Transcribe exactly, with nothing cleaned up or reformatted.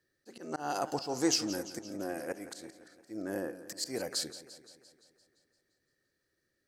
και να αποσοβήσουν την ρήξη, την, τη σύραξη.